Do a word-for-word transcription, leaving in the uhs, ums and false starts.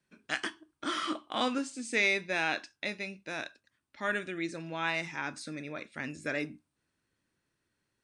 All this to say that I think that part of the reason why I have so many white friends is that I